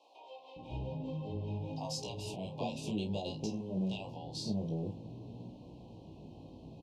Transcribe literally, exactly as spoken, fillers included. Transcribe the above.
I'll step through by thirty minute intervals.